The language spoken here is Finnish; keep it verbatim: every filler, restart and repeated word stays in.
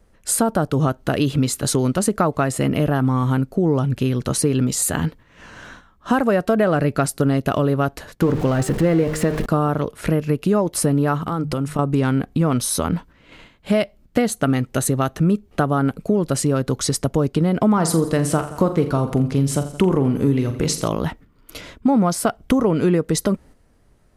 Satatuhatta ihmistä suuntasi kaukaiseen erämaahan kullankiilto silmissään. Harvoja todella rikastuneita olivat turkulaiset veljekset Carl Fredrik Joutsen ja Anton Fabian Jonsson. He testamenttasivat mittavan kultasijoituksista poikineen omaisuutensa kotikaupunkinsa Turun yliopistolle. Muun muassa Turun yliopiston